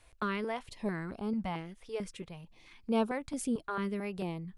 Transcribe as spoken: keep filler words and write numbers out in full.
I left her and Beth yesterday, never to see either again.